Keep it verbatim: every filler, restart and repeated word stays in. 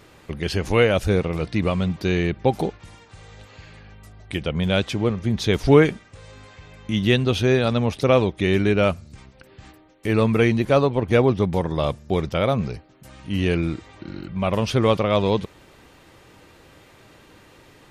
el que se fue hace relativamente poco, que también ha hecho, bueno, en fin, se fue y yéndose ha demostrado que él era el hombre indicado porque ha vuelto por la puerta grande y el marrón se lo ha tragado otro.